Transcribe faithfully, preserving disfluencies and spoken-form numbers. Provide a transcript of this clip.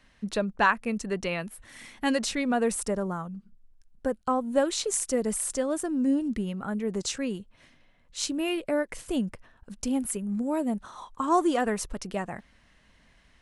jumped back into the dance, and the tree mother stood alone. But although she stood as still as a moonbeam under the tree, she made Eric think of dancing more than all the others put together.